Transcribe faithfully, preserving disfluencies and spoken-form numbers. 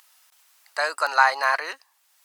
Tới còn lại nà rứ